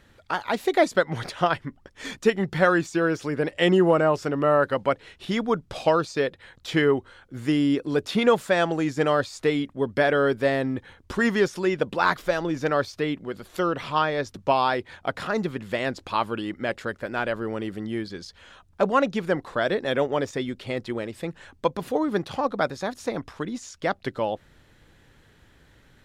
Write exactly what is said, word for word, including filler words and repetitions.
I, I think I spent more time taking Perry seriously than anyone else in America, but he would parse it to the Latino families in our state were better than previously. The black families in our state were the third highest by a kind of advanced poverty metric that not everyone even uses. I want to give them credit, and I don't want to say you can't do anything. But before we even talk about this, I have to say I'm pretty skeptical